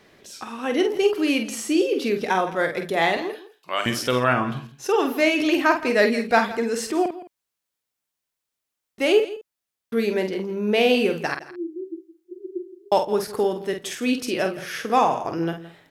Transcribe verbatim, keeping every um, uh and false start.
Oh, I didn't think we'd see Duke Albert again. Well, he's still around. So I'm vaguely happy that he's back in the store. They agreement in May of that, what was called the Treaty of Schwan,